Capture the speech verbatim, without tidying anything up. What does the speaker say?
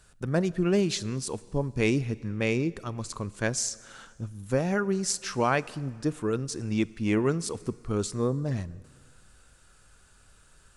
The manipulations of Pompey had made, I must confess, a very striking difference in the appearance of the personal man.